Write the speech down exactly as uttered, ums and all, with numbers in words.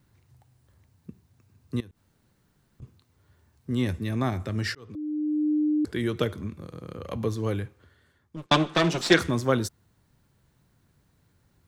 Нет. Нет, не она, там еще одна. Ты ее так э, обозвали. Там, там же всех назвали.